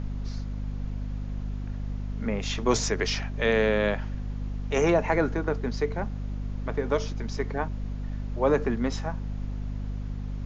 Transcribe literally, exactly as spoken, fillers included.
ماشي. بص يا باشا، آه، ايه هي الحاجة اللي تقدر تمسكها، ما تقدرش تمسكها ولا تلمسها